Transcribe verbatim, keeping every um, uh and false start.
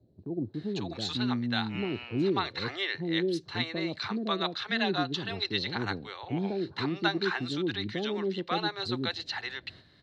조금 수상합니다. 조금 수상합니다. 음. 사망 당일 앱스타인의 감방 앞 카메라가 촬영이 되지가 않았고요. 담당 간수들의 규정을 비판하면서까지 자리를